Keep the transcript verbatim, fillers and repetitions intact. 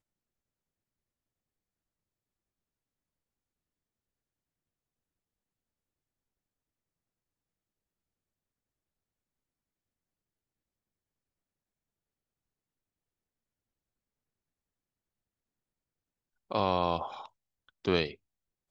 哦，对。